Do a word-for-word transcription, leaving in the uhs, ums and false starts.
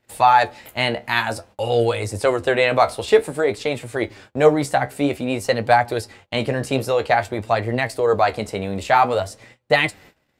five. And as always, it's over thirty-nine bucks. We'll ship for free, exchange for free, no restock fee if you need to send it back to us, and you can earn Team Zilla cash to be applied to your next order by continuing to shop with us. Thanks.